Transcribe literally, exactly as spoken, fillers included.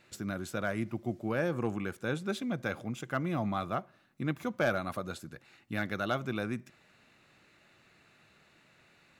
στην αριστερά ή του Κουκουέ ευρωβουλευτές δεν συμμετέχουν σε καμία ομάδα. Είναι πιο πέρα, να φανταστείτε. Για να καταλάβετε δηλαδή